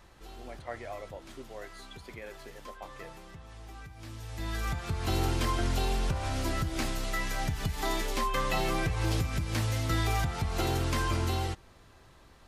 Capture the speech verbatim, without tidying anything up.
move my target out about two boards just to get it to hit the pocket.